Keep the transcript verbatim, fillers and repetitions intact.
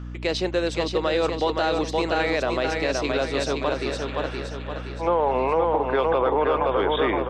Que a xente de Soutomaior vota a Agustín Reguera máis que as siglas do seu partido. Non, non, porque ata agora non foi así.